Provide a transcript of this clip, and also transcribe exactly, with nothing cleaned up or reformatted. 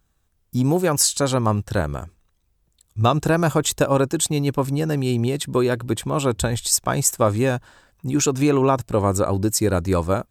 I mówiąc szczerze, mam tremę. Mam tremę, choć teoretycznie nie powinienem jej mieć, bo jak być może część z Państwa wie, już od wielu lat prowadzę audycje radiowe